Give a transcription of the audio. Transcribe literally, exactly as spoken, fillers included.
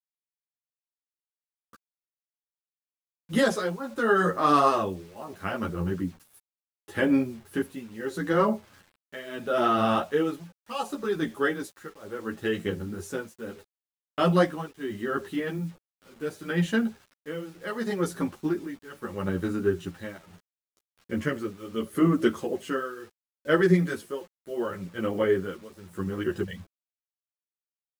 Yes, I went there uh, a long time ago, maybe ten, fifteen years ago. And uh, it was possibly the greatest trip I've ever taken in the sense that, unlike going to a European destination, it was, everything was completely different when I visited Japan. In terms of the, the food, the culture, everything just felt foreign in a way that wasn't familiar to me.